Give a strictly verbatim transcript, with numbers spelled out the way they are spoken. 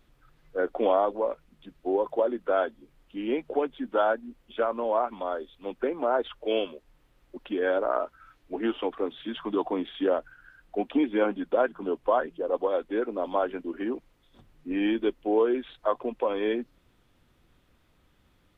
é, com água de boa qualidade, que em quantidade já não há mais, não tem mais como o que era o Rio São Francisco, quando eu conhecia com quinze anos de idade com meu pai, que era boiadeiro na margem do rio, e depois acompanhei